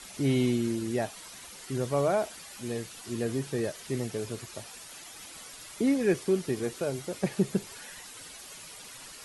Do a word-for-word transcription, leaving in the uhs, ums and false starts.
Y ya, mi papá va les, y les dice ya, tienen que desocupar. Y resulta y resalta